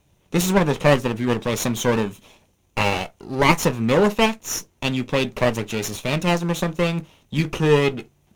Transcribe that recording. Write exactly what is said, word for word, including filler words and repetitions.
This is one of those cards that if you were to play some sort of uh, lots of mill effects, and you played cards like Jace's Phantasm or something, you could